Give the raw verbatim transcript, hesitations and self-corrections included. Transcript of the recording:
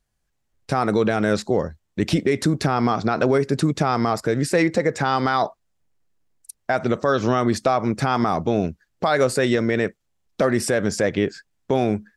time to go down there and score. They keep their two timeouts, not to waste the two timeouts. Because if you say you take a timeout after the first run, we stop them, timeout, boom. Probably going to say you a minute, thirty-seven seconds, boom.